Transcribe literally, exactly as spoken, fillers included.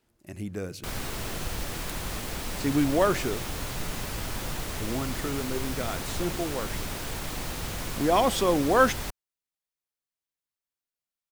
and he does it. See, we worship the one true and living God. Simple worship. We also worship